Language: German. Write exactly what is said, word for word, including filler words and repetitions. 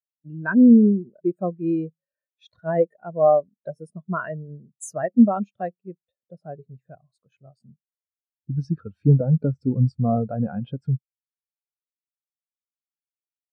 langen B V G-Streik, aber dass es nochmal einen zweiten Bahnstreik gibt, das halte ich nicht für ausgeschlossen. Liebe Sigrid, vielen Dank, dass du uns mal deine Einschätzung